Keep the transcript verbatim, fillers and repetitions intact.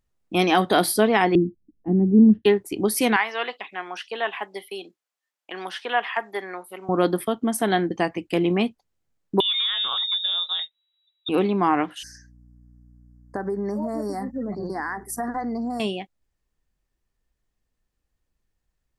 يعني او تأثري عليه. انا دي مشكلتي. بصي انا عايزه اقولك احنا المشكله لحد فين. المشكله لحد انه في المرادفات مثلا بتاعت الكلمات يقول لي ما اعرفش. طب النهايه هي عكسها النهايه.